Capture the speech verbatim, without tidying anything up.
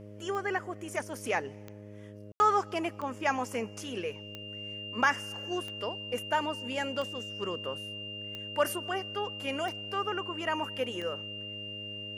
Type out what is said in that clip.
objetivo de la justicia social. Todos quienes confiamos en Chile más justo estamos viendo sus frutos. Por supuesto que no es todo lo que hubiéramos querido.